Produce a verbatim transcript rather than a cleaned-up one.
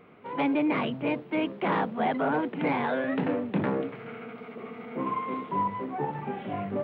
Spend the night at the Cobweb Hotel.